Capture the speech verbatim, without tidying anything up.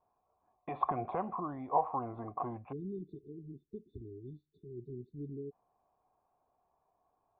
Its contemporary offerings include German to Elvis Dictionaries, titled With No